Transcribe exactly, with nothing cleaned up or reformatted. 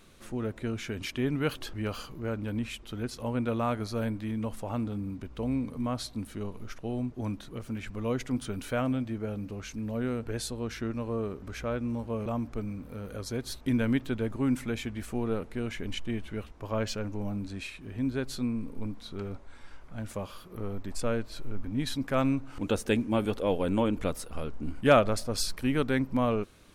vor der Kirche entstehen wird. Wir werden ja nicht zuletzt auch in der Lage sein, die noch vorhandenen Betonmasten für Strom und öffentliche Beleuchtung zu entfernen. Die werden durch neue, bessere, schönere, bescheidenere Lampen äh, ersetzt. In der Mitte der Grünfläche, die vor der Kirche entsteht, wird Bereich sein, wo man sich hinsetzen und äh, einfach äh, die Zeit äh, genießen kann. Und das Denkmal wird auch einen neuen Platz erhalten? Ja, das, das Kriegerdenkmal